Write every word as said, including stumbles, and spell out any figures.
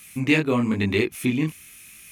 India ഗവൺമെന്റിന്റെ film